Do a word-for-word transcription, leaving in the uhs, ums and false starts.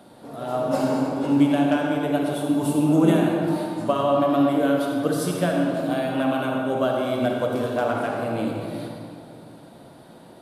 uh, membina kami dengan sesungguh-sungguhnya bahwa memang dia harus bersihkan uh, yang nama narkoba di Narkotika Kalakat ini.